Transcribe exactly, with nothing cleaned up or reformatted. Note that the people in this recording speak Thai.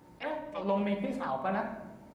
เอ๊ะตกลงมีพี่สาวปะนะ